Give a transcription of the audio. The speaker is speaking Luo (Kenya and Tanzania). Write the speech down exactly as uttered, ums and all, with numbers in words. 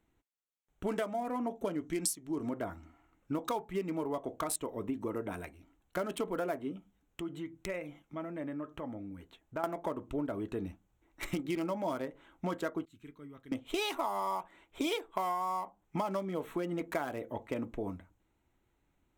Punda moro nokwanyo pien sibuor modang'. Nokawo pieni morwako kasto odhi godo dalagi. Kanochopo dalagi, to ji te manonene notomo ng'wech. Dhano kod punda wetene. Gino nomore mochako chikre koywakne hiho hiho. Mano miyo fweny ni kare ok en punda.